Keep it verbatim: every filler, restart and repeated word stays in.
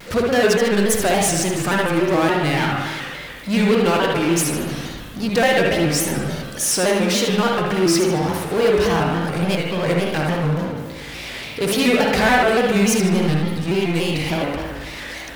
put those women's faces in front of you right now, you would not abuse them. You don't abuse them. So you should not abuse your wife or your partner or any, or any other woman. If you are currently abusing women, you need help.